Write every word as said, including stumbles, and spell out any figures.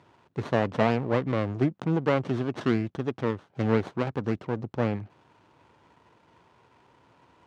They saw a giant white man leap from the branches of a tree to the turf and race rapidly toward the plane.